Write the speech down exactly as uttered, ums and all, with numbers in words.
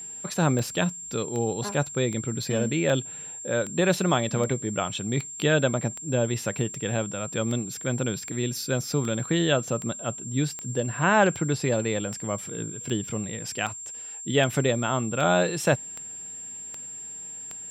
Och det här med skatt och, och skatt på egenproducerad mm. el. Det resonemanget har varit uppe i branschen mycket, där, man kan, där vissa kritiker hävdar att ja, men ska, vänta nu, ska vi Svensk Solenergi, alltså att, att just den här producerade elen ska vara fri från skatt. Jämför det med andra sätt.